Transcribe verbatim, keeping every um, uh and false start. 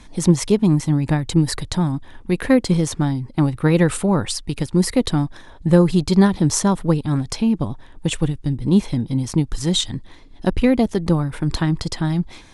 His misgivings in regard to Mousqueton recurred to his mind, and with greater force, because Mousqueton, though he did not himself wait on the table, which would have been beneath him in his new position, appeared at the door from time to time,